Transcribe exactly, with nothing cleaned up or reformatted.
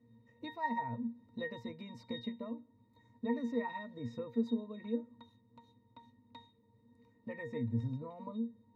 If I have, let us again sketch it out. Let us say I have the surface over here. Let us say this is normal,